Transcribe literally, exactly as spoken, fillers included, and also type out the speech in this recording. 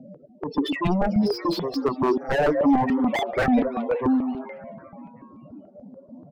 It's extremely suspicious that there's bad emotion about them.